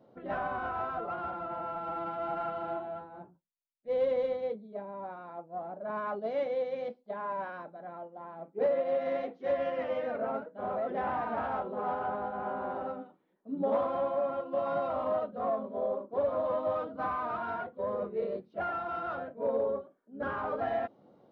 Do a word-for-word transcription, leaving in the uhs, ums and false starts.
Ворали брала, печі розставляла, молодому козакові чарку налила.